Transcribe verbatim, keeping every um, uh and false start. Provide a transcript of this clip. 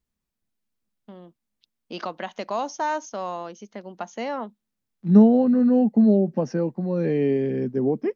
Mm. ¿Y compraste cosas o hiciste algún paseo? No, no, no, como paseo como de, de bote.